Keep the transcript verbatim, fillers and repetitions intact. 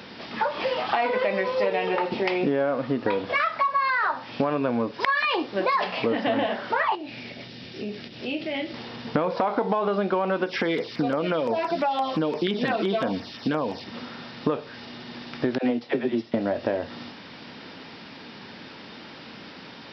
Isaac understood under the tree. Yeah, he did. One of them was Mine! listening. Mine! Ethan. No, soccer ball doesn't go under the tree. No, no. Soccer ball. No, Ethan, no, Ethan. Don't. No. Look, there's a nativity scene right there.